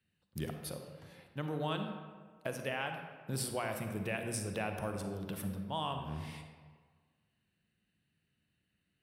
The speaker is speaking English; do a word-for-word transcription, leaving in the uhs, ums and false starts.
Yeah. So number one, as a dad, this is why I think the dad, this is the dad part is a little different than mom. Mm-hmm.